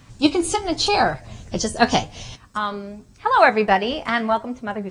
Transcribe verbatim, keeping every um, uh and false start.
You can sit in a chair. It's just, okay. Um, hello, everybody, and welcome to Mother